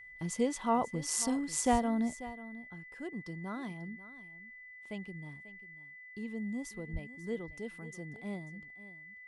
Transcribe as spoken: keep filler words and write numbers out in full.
As his heart was so set on it, I couldn't deny him, thinking that even this would make little difference in the end.